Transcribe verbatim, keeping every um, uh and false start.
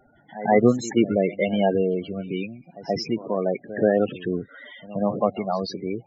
I don't sleep like any other human being. I sleep for like twelve to you know fourteen hours a day.